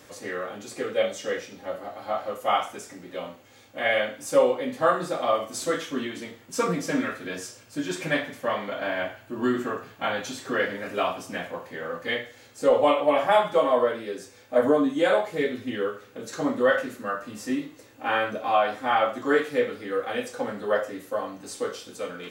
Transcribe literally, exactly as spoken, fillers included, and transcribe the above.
here and just give a demonstration how, how, how fast this can be done. Uh, so in terms of the switch we're using, it's something similar to this. So just connected from uh, the router and it's just creating a little office network here, okay? So what, what I have done already is I've run the yellow cable here and it's coming directly from our P C, and I have the grey cable here and it's coming directly from the switch that's underneath.